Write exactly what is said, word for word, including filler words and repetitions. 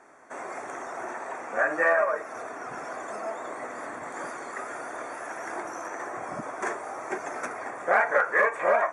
Ben делай. That's a good tip.